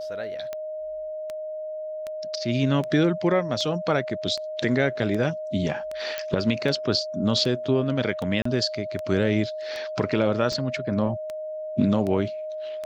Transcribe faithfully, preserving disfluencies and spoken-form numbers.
será ya. Sí, no, pido el puro armazón para que pues tenga calidad y ya. Las micas, pues no sé tú dónde me recomiendes que, que pudiera ir, porque la verdad hace mucho que no, no voy.